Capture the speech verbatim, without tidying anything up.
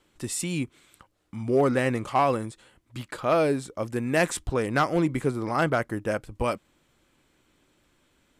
to see more Landon Collins because of the next player. Not only because of the linebacker depth, but